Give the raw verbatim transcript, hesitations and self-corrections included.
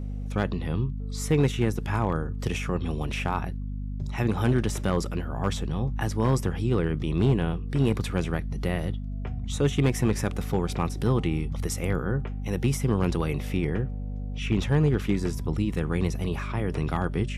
threaten him, saying that she has the power to destroy him in one shot, having hundreds of spells under her arsenal, as well as their healer, being Mina, being able to resurrect the dead. So she makes him accept the full responsibility of this error, and the Beast Tamer runs away in fear. She internally refuses to believe that Rain is any higher than garbage,